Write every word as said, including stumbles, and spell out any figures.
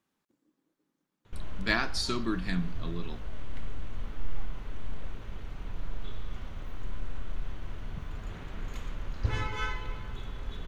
That sobered him a little.